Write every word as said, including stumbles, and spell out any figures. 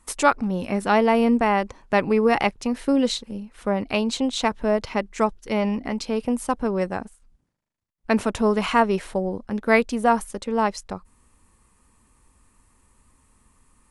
struck me as I lay in bed that we were acting foolishly, for an ancient shepherd had dropped in and taken supper with us, and foretold a heavy fall and great disaster to livestock.